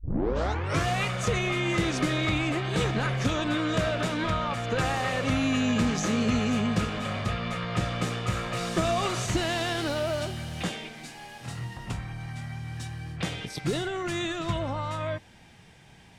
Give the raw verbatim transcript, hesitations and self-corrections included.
It's been a real